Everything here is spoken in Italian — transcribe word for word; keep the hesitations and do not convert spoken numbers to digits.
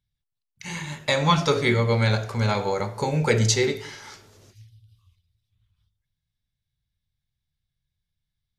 È molto figo come, la- come lavoro. Comunque dicevi,